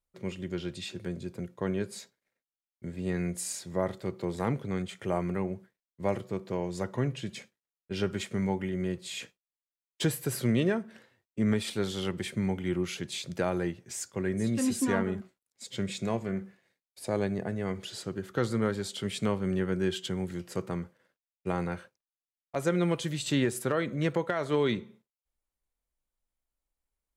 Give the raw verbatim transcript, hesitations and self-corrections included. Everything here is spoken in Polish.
Możliwe, że dzisiaj będzie ten koniec, więc warto to zamknąć klamrą, warto to zakończyć, żebyśmy mogli mieć czyste sumienia i myślę, że żebyśmy mogli ruszyć dalej z kolejnymi z sesjami, nowym. z czymś nowym. Wcale nie, a nie mam przy sobie. W każdym razie z czymś nowym, nie będę jeszcze mówił, co tam w planach. A ze mną oczywiście jest Roy. Nie pokazuj!